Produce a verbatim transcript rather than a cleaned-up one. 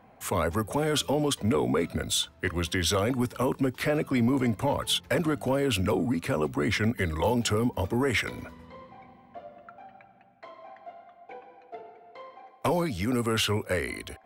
five requires almost no maintenance. It was designed without mechanically moving parts and requires no recalibration in long-term operation. Our Universal Aid.